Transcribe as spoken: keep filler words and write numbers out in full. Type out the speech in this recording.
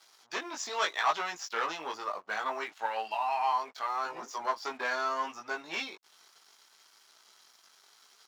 Didn't it seem like Aljamain Sterling was in a bantamweight for a long time with some ups and downs, and then he